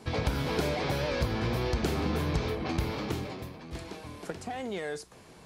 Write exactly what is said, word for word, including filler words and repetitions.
For ten years,